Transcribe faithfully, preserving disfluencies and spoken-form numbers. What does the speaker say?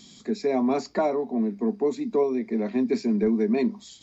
que sea más caro con el propósito de que la gente se endeude menos.